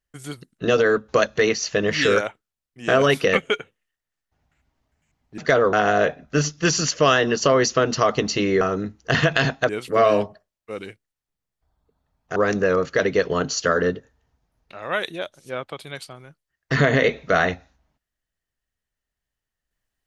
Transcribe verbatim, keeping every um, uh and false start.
The, Another butt base finisher. yeah, I yeah. like it. I've got a uh, this this is fun. It's always fun talking to you. Um, Yeah, it's pretty well, funny. run though. I've got to get lunch started. All right, yeah, yeah. I'll talk to you next time then. All right, bye.